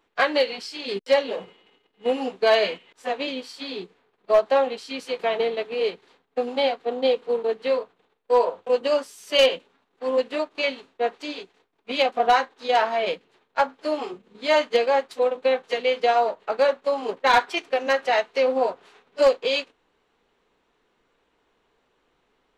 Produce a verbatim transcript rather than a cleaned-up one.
अन्य ऋषि जल भून गए। सभी ऋषि गौतम ऋषि से कहने लगे, तुमने अपने पूर्वजों को पूर्वजों से पूर्वजों के प्रति भी अपराध किया है। अब तुम यह जगह छोड़कर चले जाओ। अगर तुम प्रायश्चित करना चाहते हो तो एक